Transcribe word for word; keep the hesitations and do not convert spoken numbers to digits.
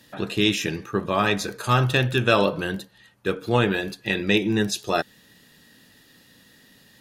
application provides a content development, deployment, and maintenance platform.